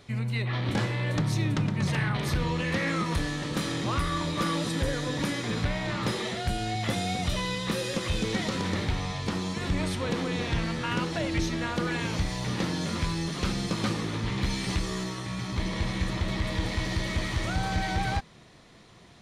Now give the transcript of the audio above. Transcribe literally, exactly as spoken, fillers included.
You get to cause I'm so damn almost never with you there. This way when my baby she's not around.